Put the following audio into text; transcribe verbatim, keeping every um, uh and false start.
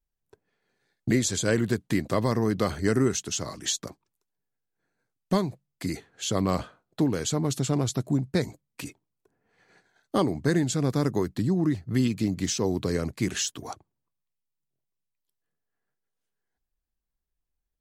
Niissä säilytettiin tavaroita ja ryöstösaalista. Pankki-sana tulee samasta sanasta kuin penkki. Alun perin sana tarkoitti juuri viikinkisoutajan kirstua.